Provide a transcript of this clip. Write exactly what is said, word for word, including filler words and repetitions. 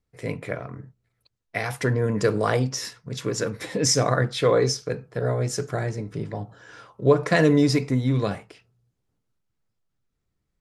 think um, Afternoon Delight, which was a bizarre choice, but they're always surprising people. What kind of music do you like?